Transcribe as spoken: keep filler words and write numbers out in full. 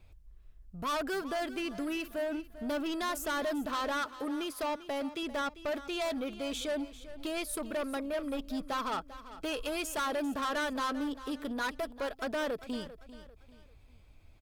भागवदर दी दूई फिल्म नवीना सारंगधारा उन्नी सौ पैंत्ती दा परतियै निर्देशन के. सुब्रमण्यम ने कीता हा ते एह् सारंगधारा नामी इक नाटक पर अधारत ही।